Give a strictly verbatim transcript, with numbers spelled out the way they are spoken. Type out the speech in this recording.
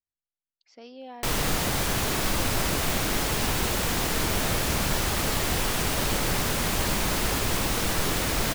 सही है यार।